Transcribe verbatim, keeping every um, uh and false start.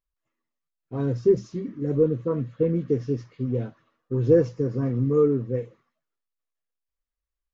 À ceci, la bonne femme frémit et s'escria: — Vous estes un gmowlvé.